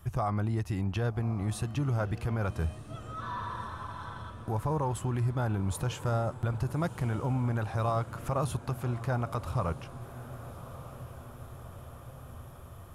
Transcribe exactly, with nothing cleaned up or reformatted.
عملية إنجاب يسجلها بكاميرته. وفور وصولهما للمستشفى لم تتمكن الأم من الحراك، فرأس الطفل كان قد خرج.